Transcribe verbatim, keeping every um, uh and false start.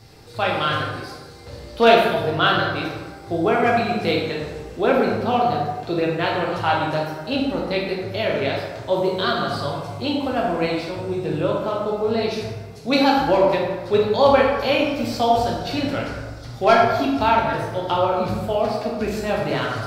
Five manatees. Twelve of the manatees who were rehabilitated were returned to their natural habitats in protected areas of the Amazon in collaboration with the local population. We have worked with over eighty thousand children who are key partners of our efforts to preserve the Amazon.